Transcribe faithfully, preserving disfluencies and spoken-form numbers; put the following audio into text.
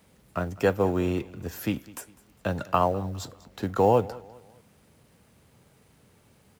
and give away the feet in alms to God.